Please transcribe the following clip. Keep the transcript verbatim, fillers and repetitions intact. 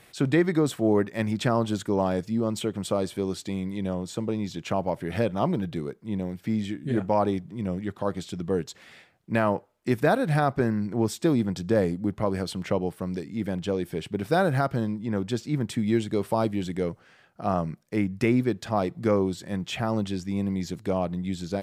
So David goes forward and he challenges Goliath, you uncircumcised Philistine, you know, somebody needs to chop off your head and I'm going to do it, you know, and feed your, yeah. your body, you know, your carcass to the birds. Now, if that had happened, well, still even today, we'd probably have some trouble from the evangelifish. But if that had happened, you know, just even two years ago, five years ago, um, a David type goes and challenges the enemies of God and uses that